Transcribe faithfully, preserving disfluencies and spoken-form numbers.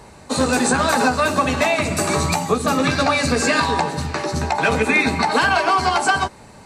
Los organizadores de todo el comité, un saludito muy especial. Claro que sí. Claro, vamos avanzando.